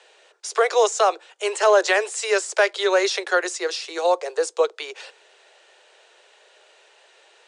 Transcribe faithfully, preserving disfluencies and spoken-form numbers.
Sprinkle some intelligentsia speculation courtesy of She-Hulk, and this book be